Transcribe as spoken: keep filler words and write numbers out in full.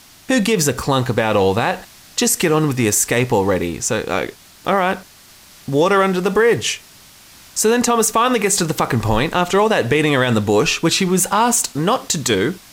Who gives a clunk about all that? Just get on with the escape already. So, uh, alright. Water under the bridge. So then Thomas finally gets to the fucking point, after all that beating around the bush, which he was asked not to do,